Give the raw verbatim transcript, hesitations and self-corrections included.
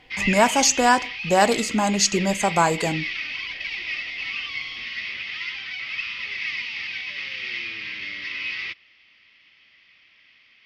Mehr versperrt, werde ich meine Stimme verweigern.